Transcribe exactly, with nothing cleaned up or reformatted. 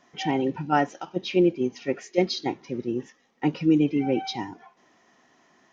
Training provides opportunities for extension activities and community reach out.